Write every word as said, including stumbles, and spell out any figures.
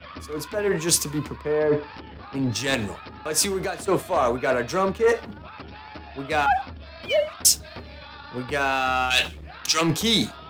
So it's better just to be prepared in general. Let's see what we got so far. We got our drum kit. We got... We got drum key.